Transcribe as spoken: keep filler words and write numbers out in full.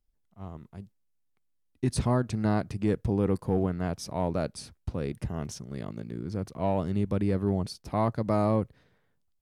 Um, I, it's hard to not to get political when that's all that's played constantly on the news. That's all anybody ever wants to talk about.